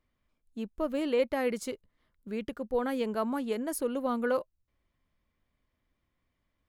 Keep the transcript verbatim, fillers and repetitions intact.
இப்பவே லேட் ஆயிடுச்சு, வீட்டுக்கு போனா எங்க அம்மா என்ன சொல்லுவாங்களோ?